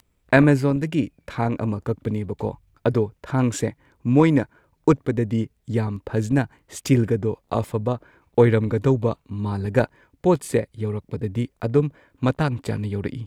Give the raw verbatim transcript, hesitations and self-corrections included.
ꯑꯦꯃꯥꯖꯣꯟꯗꯒꯤ ꯊꯥꯡ ꯑꯃ ꯀꯛꯄꯅꯦꯕꯀꯣ ꯑꯗꯣ ꯊꯥꯡꯁꯦ ꯃꯣꯏꯅ ꯎꯠꯄꯗꯗꯤ ꯌꯥꯝ ꯐꯖꯅ ꯁ꯭ꯇꯤꯜꯒꯗꯣ ꯑꯐꯕ ꯑꯣꯏꯔꯝꯒꯗꯧꯕ ꯃꯥꯜꯂꯒ ꯄꯣꯠꯁꯦ ꯌꯧꯔꯛꯄꯗꯗꯤ ꯑꯗꯨꯝ ꯃꯇꯥꯡ ꯆꯥꯅ ꯌꯧꯔꯛꯏ꯫